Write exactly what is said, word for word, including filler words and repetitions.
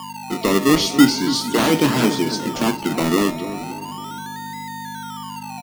The diverse species fly to houses attracted by light.